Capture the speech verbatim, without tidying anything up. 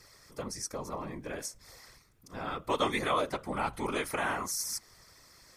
tam získal zelený dres. Potom vyhral etapu na Tour de France,